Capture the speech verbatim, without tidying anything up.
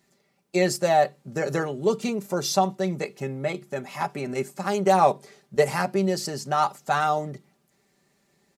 is that they're, they're looking for something that can make them happy, and they find out that happiness is not found